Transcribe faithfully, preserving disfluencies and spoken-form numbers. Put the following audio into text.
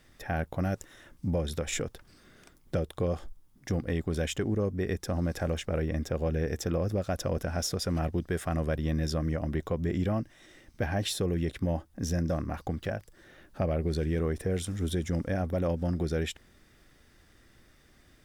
ترک کند بازداشت شد. دادگاه جمعه گذشته او را به اتهام تلاش برای انتقال اطلاعات و قطعات حساس مربوط به فناوری نظامی آمریکا به ایران به هشت سال و یک ماه زندان محکوم کرد. خبرگزاری رویترز روز جمعه اول آبان گزارش